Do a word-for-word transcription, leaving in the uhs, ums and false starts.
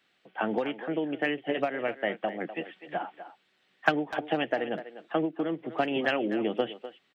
단거리 탄도미사일 세 발을 발사했다고 발표했습니다. 한국 합참에 따르면 한국군은 북한이 이날 오후 여섯 시